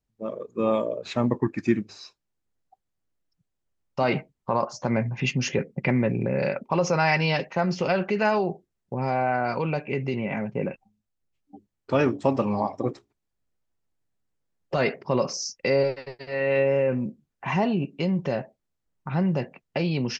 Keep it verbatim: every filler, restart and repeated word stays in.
ده, ده عشان باكل كتير بس. طيب خلاص تمام، مفيش مشكله نكمل. آه، خلاص انا يعني كام سؤال كده و- وهقول لك ايه الدنيا يعني، ما تقلقش. طيب اتفضل، انا مع حضرتك. طيب خلاص. آه، هل انت عندك اي مشكله